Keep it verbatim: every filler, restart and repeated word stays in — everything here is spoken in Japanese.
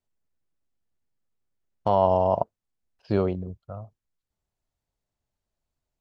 ああ、強いのか。